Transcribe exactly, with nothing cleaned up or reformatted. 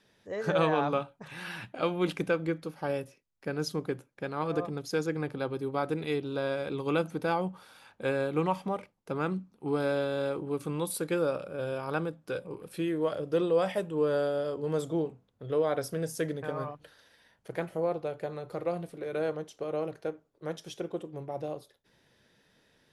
ايه ده اه يا عم؟ والله. اول كتاب جبته في حياتي كان اسمه كده، كان عقدك اه. النفسية سجنك الابدي. وبعدين ايه ال- الغلاف بتاعه آه لون احمر تمام، و... وفي النص كده آه علامة، في و- ظل واحد و... ومسجون اللي هو على رسمين السجن كمان. اه. فكان حوار ده كان كرهني في القراية، ما عدتش بقرا ولا كتاب، ما عدتش بشتري كتب من بعدها اصلا.